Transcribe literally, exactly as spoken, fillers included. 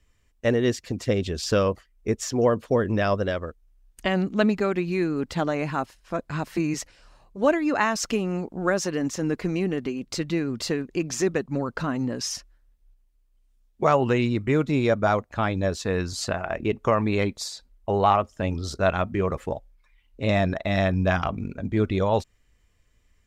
and it is contagious. So it's more important now than ever. And let me go to you, Talay Hafeez. What are you asking residents in the community to do to exhibit more kindness? Well, the beauty about kindness is uh, it permeates a lot of things that are beautiful. And, and um, beauty also